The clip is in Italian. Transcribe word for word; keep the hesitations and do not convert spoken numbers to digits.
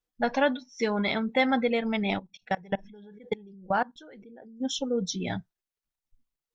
La traduzione è un tema dell'ermeneutica, della filosofia del linguaggio e della gnoseologia.